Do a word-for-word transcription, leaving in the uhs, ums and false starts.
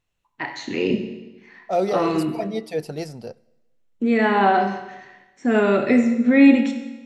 actually. Oh yeah, it's quite Um, near to Italy, isn't it? yeah, so it's really